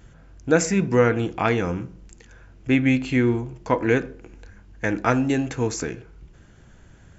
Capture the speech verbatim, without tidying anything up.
Nasi Briyani Ayam B B Q Cockle and Onion Thosai